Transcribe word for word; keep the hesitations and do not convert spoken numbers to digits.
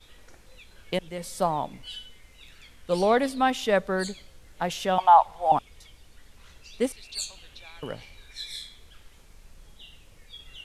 in this psalm. The Lord is my shepherd, I shall not want. This is Jehovah Jireh.